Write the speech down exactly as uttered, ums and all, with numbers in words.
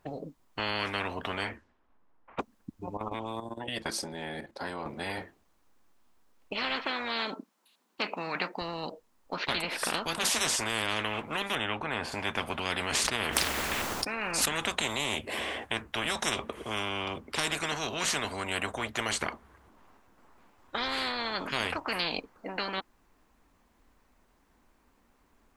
ああ、なるほどね。まあ、いいですね。台湾ね。井原さんは結構旅行お好きあ、ですか？私ですね、あの、ロンドンにろくねん住んでたことがありまして、うん。その時に、えっと、よく、うー大陸の方、欧州の方には旅行行ってました。ああ、はい。特にどの